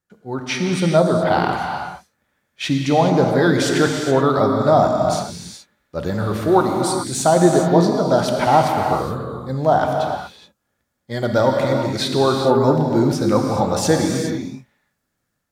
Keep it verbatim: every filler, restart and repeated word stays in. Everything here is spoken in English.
or choose another path. She joined a very strict order of nuns, but in her forties decided it wasn't the best path for her and left. Annabelle came to the historic Hormel booth in Oklahoma City.